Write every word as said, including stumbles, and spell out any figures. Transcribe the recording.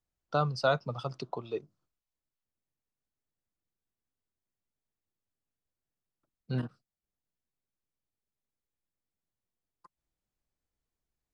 بتاع من ساعة ما دخلت الكلية. مم.